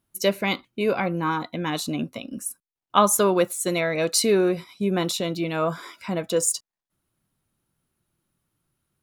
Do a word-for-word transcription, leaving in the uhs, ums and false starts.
different, you are not imagining things. Also with scenario two, you mentioned, you know, kind of just